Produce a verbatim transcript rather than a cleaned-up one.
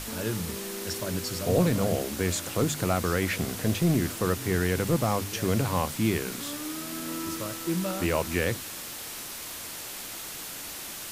All in all, this close collaboration continued for a period of about two and a half years. The object